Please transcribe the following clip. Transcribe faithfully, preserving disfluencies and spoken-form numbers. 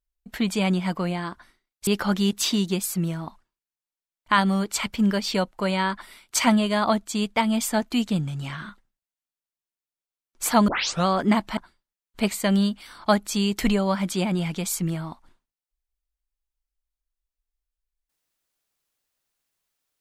풀지 아니하고야 거기 치이겠으며 아무 잡힌 것이 없고야 장애가 어찌 땅에서 뛰겠느냐. 성으로 나파 백성이 어찌 두려워하지 아니하겠으며